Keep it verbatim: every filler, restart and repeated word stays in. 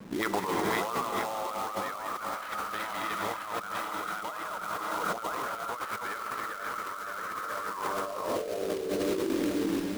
be able to run on the